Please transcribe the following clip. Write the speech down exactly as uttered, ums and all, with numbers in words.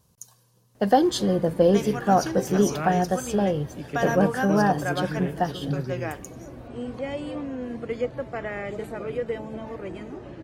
Eventually the Vesey plot was leaked by other slaves that were coerced to confession.